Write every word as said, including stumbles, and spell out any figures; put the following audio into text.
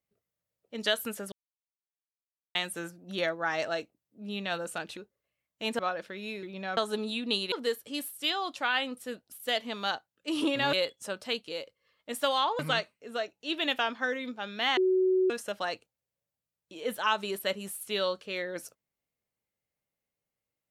And Justin says, and says, yeah, right. Like, you know, that's not true. I ain't talking about it for you. You know, tells him you need it. This, he's still trying to set him up, you know, it, so take it. And so all is mm-hmm. like, is like, even if I'm hurting, if I'm mad, stuff like, it's obvious that he still cares.